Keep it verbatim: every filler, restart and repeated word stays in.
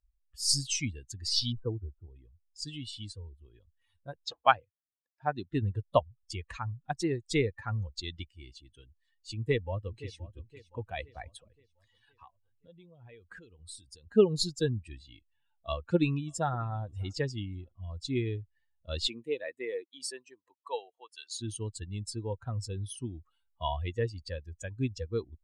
失去了这个吸收的作用，失去吸收的作用。那一摆它就变成一个洞，一个坑啊，这个这个坑哦，接入去的时阵，身体无法度吸收，就搁改排出来。好，那另外还有克隆氏症，克隆氏症就是呃，可能以前或者是哦，这个、呃身体内底益生菌不够，或者是说曾经吃过抗生素哦，或者是食着曾经食过有